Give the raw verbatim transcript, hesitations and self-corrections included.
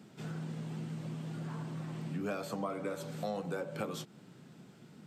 You have somebody that's on that pedestal.